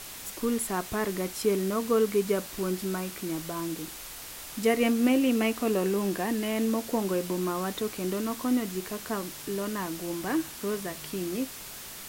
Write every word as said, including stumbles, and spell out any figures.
Skul sa apar gachiel nogol gi japuonj Mike Nyabange. Jariemb meli Michael Olunga ne en mokwongo e Bomawato kendo nokonyo ji kaka Lona Agumba, Rose Akinyi,